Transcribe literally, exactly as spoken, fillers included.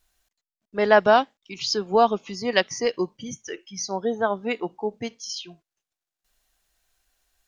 Mais là-bas, il se voit refuser l'accès aux pistes qui sont réservées aux compétitions.